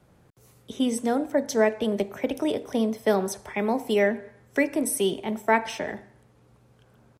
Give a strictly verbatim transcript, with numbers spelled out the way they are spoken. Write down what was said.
He's known for directing the critically acclaimed films Primal Fear, Frequency, and Fracture.